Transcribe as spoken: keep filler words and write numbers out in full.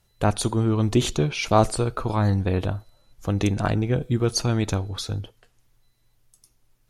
Dazu gehören dichte, schwarze Korallenwälder, von denen einige über zwei Meter hoch sind.